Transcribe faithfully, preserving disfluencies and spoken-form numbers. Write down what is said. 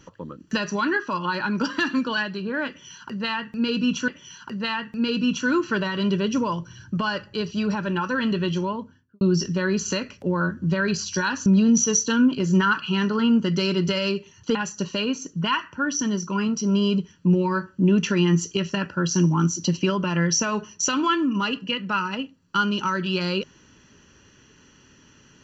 supplement. That's wonderful. I, I'm, glad, I'm glad to hear it. That may be true. That may be true for that individual. But if you have another individual who's very sick or very stressed, immune system is not handling the day-to-day thing has to face, that person is going to need more nutrients if that person wants to feel better. So someone might get by on the R D A